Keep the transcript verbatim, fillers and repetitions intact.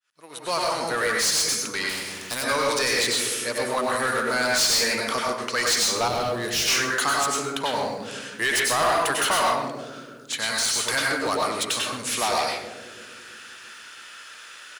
But it was brought home very insistently, and in those days, if ever one heard a man say in a public place in a loud, reassuring, confident tone, "It's bound to come," chance would tend to one he was took and fly.